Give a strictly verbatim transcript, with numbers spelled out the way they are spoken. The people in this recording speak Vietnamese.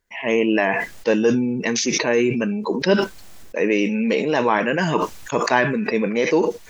hay là Tờ Linh, em xê ca mình cũng thích, tại vì miễn là bài đó nó hợp hợp tai mình thì mình nghe tốt.